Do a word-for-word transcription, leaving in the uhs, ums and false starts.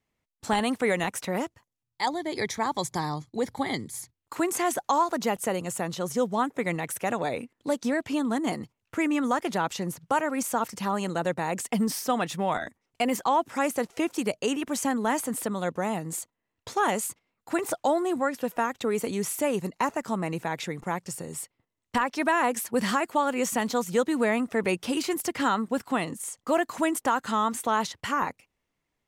Planning for your next trip? Elevate your travel style with Quince. Quince has all the jet-setting essentials you'll want for your next getaway, like European linen, premium luggage options, buttery soft Italian leather bags, and so much more. And is all priced at fifty to eighty percent less than similar brands. Plus, Quince only works with factories that use safe and ethical manufacturing practices. Pack your bags with high-quality essentials you'll be wearing for vacations to come with Quince. Go to quince.com slash pack